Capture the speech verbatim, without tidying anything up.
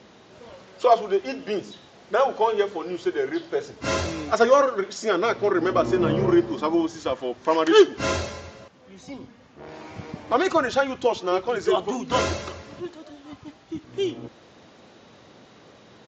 So as we dey eat beans, now we come here for news say they rape person. Mm. As I you see, and now I can't remember saying that you rape Osago sister for primary school. You see me? I mean, can shine you touch now? I can't say.